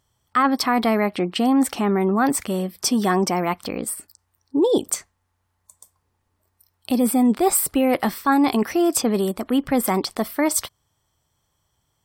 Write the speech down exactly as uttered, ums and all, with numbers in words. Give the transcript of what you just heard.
Avatar director James Cameron once gave to young directors. Neat! It is in this spirit of fun and creativity that we present the first